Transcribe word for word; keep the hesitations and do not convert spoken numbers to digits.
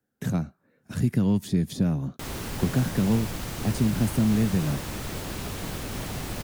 איתך, הכי קרוב שאפשר. כל כך קרוב עד שאינך שם לב אליו.